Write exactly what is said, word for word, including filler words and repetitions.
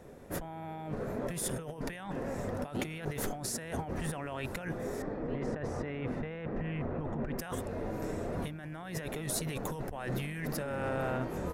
plus européen, pour accueillir des Français en plus dans leur école. Et ça s'est fait plus, beaucoup plus tard. Et maintenant, ils accueillent aussi des cours pour adultes. Euh